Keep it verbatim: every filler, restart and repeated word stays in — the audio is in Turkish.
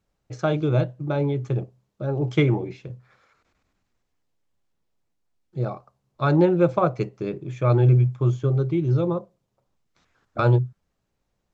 saygı ver. Ben yeterim. Ben okeyim o işe. Ya annem vefat etti. Şu an öyle bir pozisyonda değiliz ama yani